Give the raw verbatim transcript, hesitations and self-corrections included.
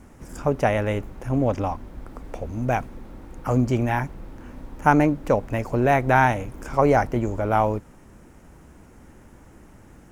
เข้าใจอะไรทั้งหมดหรอกผมแบบเอาจริงๆนะถ้าแม่งจบในคนแรกได้เขาอยากจะอยู่กับเรา